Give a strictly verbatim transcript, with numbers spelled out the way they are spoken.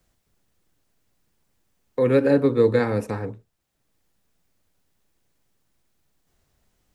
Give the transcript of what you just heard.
والواد قلبه بيوجعه يا صاحبي.